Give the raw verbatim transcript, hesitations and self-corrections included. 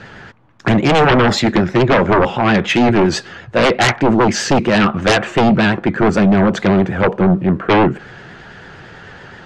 and anyone else you can think of who are high achievers, they actively seek out that feedback because they know it's going to help them improve.